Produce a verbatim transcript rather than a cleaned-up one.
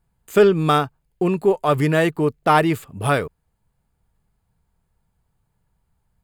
फिल्ममा उनको अभिनयको तारिफ भयो।